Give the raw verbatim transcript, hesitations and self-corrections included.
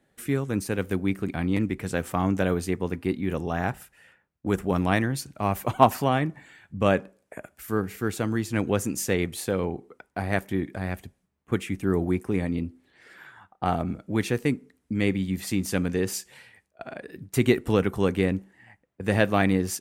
Field instead of the Weekly Onion because I found that I was able to get you to laugh with one-liners off offline, but for for some reason it wasn't saved, so I have to I have to put you through a Weekly Onion, um, which I think maybe you've seen some of this. Uh, to get political again, the headline is